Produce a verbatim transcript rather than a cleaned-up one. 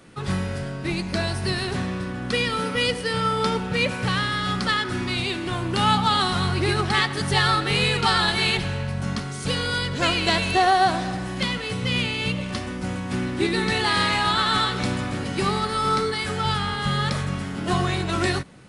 Because the real reason won't be found by me. No, no, you have to tell me what it should be. And that's the very thing you can rely on. You're the only one knowing the real